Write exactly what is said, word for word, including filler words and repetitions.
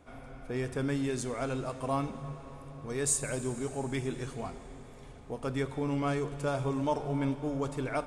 فيتميز على الأقران ويسعد بقربه الإخوان. وقد يكون ما يؤتاه المرء من قوة العقل